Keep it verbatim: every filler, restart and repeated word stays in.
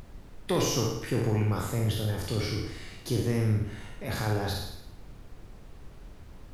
τόσο πιο πολύ μαθαίνεις τον εαυτό σου και δεν ε, χαλάς